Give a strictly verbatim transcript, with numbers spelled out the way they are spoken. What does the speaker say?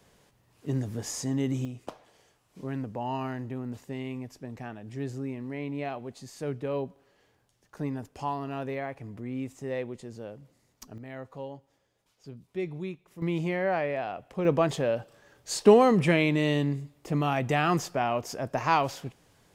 in the vicinity. We're in the barn doing the thing. It's been kind of drizzly and rainy out, which is so dope. To clean the pollen out of the air. I can breathe today, which is a, a miracle. It's a big week for me here. I uh, put a bunch of storm drain in to my downspouts at the house, which